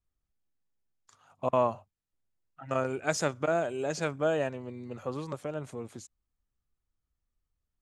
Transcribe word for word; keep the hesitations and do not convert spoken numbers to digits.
اه. انا للاسف بقى، للاسف بقى يعني من من حظوظنا فعلا في في